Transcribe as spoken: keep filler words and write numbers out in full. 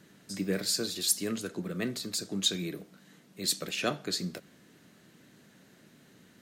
diverses gestions de cobrament sense aconseguir-ho. És per això que s'interpel·la.